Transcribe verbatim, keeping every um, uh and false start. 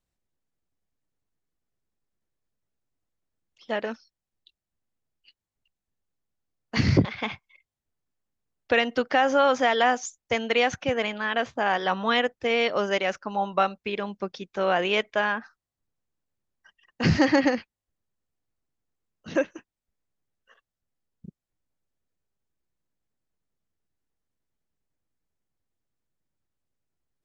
Claro. Pero en tu caso, o sea, ¿las tendrías que drenar hasta la muerte o serías como un vampiro un poquito a dieta?